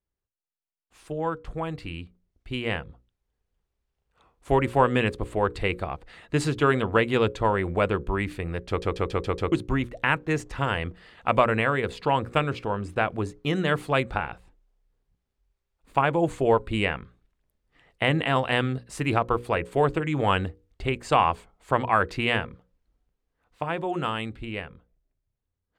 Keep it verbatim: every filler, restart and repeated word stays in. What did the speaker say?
four twenty p m forty-four minutes before takeoff. This is during the regulatory weather briefing that took, took, took, took, took, took. was briefed at this time about an area of strong thunderstorms that was in their flight path. five oh four p m N L M Cityhopper Flight four thirty-one takes off from R T M. five oh nine p m